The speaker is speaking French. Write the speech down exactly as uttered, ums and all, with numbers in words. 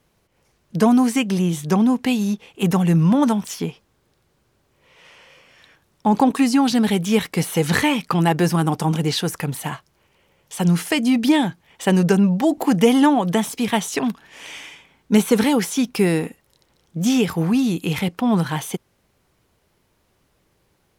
dans nos églises, dans nos pays et dans le monde entier. En conclusion, j'aimerais dire que c'est vrai qu'on a besoin d'entendre des choses comme ça. Ça nous fait du bien, ça nous donne beaucoup d'élan, d'inspiration. Mais c'est vrai aussi que dire oui et répondre à cette